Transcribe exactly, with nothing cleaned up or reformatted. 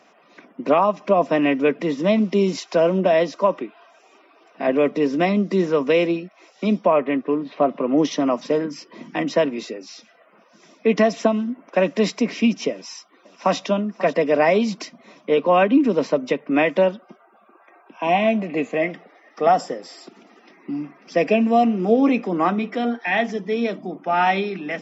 Draft of an advertisement is termed as copy. Advertisement is a very important tool for promotion of sales and services. It has some characteristic features. First one, categorized according to the subject matter and different classes. Second one, more economical as they occupy less